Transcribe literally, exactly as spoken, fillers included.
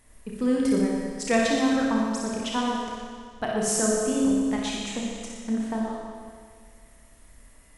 He flew to her, stretching out her arms like a child, but was so feeble that she tripped and fell.